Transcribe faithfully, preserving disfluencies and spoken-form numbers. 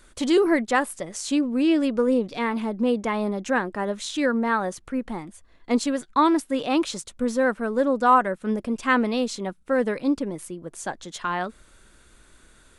To do her justice, she really believed Anne had made Diana drunk out of sheer malice prepense, and she was honestly anxious to preserve her little daughter from the contamination of further intimacy with such a child.